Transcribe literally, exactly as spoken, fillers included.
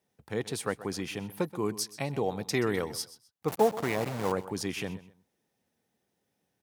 Purchase requisition for goods and or materials. Before creating your requisition,